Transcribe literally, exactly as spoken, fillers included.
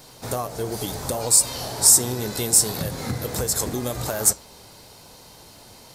Thought there would be dolls singing and dancing at a place called Luna Plaza.